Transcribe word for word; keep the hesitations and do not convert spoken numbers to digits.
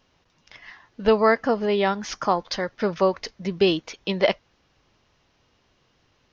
The work of the young sculptor provoked debate in the